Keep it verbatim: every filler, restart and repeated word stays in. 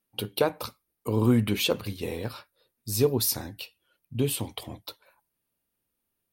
quatre rue de Chabrière, zéro cinq, deux cent trente